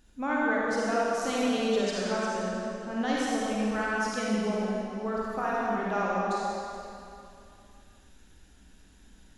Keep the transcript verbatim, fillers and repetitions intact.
Margaret was about the same age as her husband, a nice-looking, brown-skinned woman worth five hundred dollars.